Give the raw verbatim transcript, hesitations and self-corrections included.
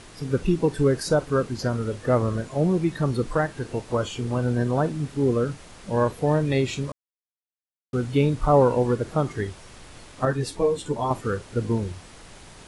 to the people to accept representative government only becomes a practical question when an enlightened ruler or a foreign nation who have gained power over the country are disposed to offer it the boon.